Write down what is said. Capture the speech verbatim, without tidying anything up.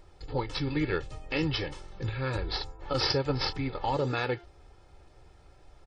point two liter engine and has a seven speed automatic